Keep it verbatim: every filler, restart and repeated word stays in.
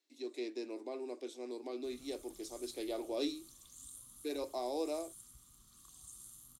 sitio que de normal una persona normal no iría porque sabes que hay algo ahí, pero ahora